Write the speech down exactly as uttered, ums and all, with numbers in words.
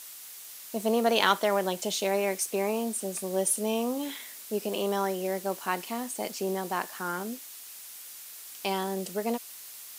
If anybody out there would like to share your experiences listening, you can email a year ago podcast at gmail dot com. And we're going to